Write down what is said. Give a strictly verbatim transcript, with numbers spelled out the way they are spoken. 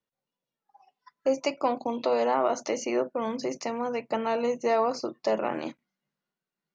Este conjunto era abastecido por un sistema de canales de agua subterránea.